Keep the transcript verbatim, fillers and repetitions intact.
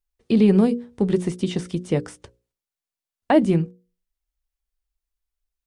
или иной публицистический текст. один.